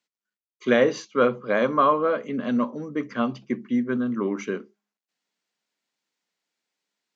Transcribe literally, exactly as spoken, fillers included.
Kleist war Freimaurer in einer unbekannt gebliebenen Loge.